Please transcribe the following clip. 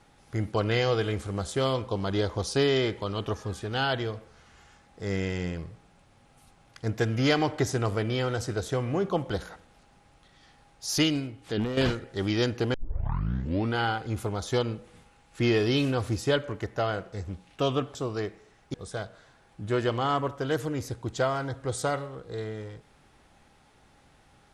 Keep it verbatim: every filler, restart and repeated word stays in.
pimponeo de la información con María José, con otros funcionarios. Eh, entendíamos que se nos venía una situación muy compleja, sin tener evidentemente una información fidedigna, oficial, porque estaba en todo el proceso de... O sea, yo llamaba por teléfono y se escuchaban explosar... Eh,